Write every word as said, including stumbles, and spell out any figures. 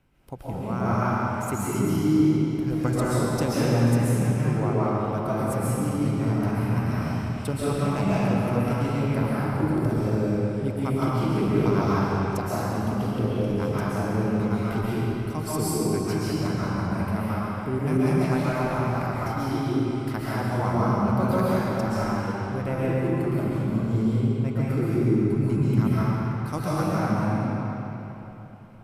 พบเห็นว่าสิ่งที่เธอประสบพบเจอเป็นสิ่งที่น่ากลัวแล้วก็เป็นสิ่งที่ไม่น่าจะจนทำให้หลายๆคนที่มีการพูดกับเธอมีความคิดที่ผิดพลาดจากสิ่งที่เธออาจจะเดินทางผิดเข้าสู่อาชีพต่างๆนะครับหรือแม้แต่ไม่ได้ทำที่ขาดความหวังแล้วก็ขาดใจเมื่อได้พูดกับคนนี้นั่นก็คือคุณหนิงครับเขาทำงาน